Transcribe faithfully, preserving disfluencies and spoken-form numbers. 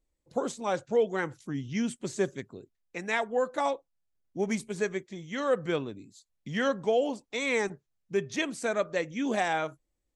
personalized program for you specifically. And that workout will be specific to your abilities, your goals, and the gym setup that you have